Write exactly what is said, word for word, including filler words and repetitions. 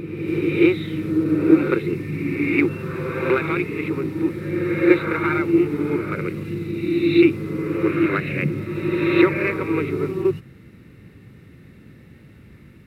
És un present, viu, platòric de joventut, que es prepara un futur meravellós. Sí, continuà Xeri, jo crec en la joventut